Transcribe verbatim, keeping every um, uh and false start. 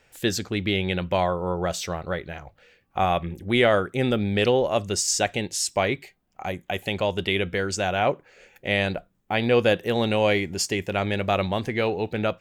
physically being in a bar or a restaurant right now. Um, we are in the middle of the second spike. I, I think all the data bears that out. And I know that Illinois, the state that I'm in, about a month ago, opened up